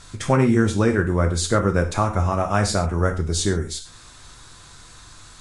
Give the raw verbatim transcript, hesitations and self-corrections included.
Twenty years later do I discover that Takahata Isao directed the series.